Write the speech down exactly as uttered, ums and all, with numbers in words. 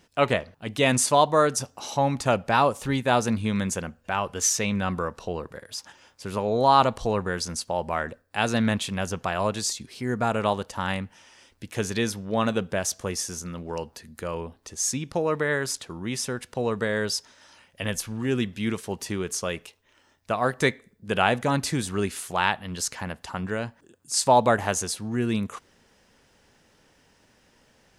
Okay, again, Svalbard's home to about three thousand humans and about the same number of polar bears. So there's a lot of polar bears in Svalbard. As I mentioned, as a biologist, you hear about it all the time because it is one of the best places in the world to go to see polar bears, to research polar bears. And it's really beautiful too. It's like the Arctic that I've gone to is really flat and just kind of tundra. Svalbard has this really incredible